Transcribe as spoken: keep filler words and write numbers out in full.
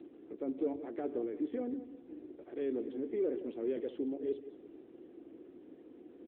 Por tanto, acato la decisión, haré lo que se me pida, la responsabilidad que asumo es